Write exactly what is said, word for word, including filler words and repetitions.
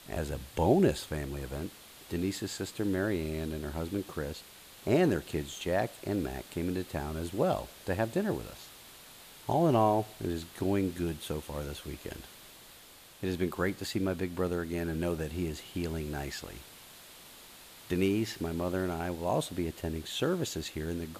As a bonus family event, Denise's sister Mary Ann and her husband Chris and their kids Jack and Mac came into town as well to have dinner with us. All in all, it is going good so far this weekend. It has been great to see my big brother again and know that he is healing nicely. Denise, my mother, and I will also be attending services here in the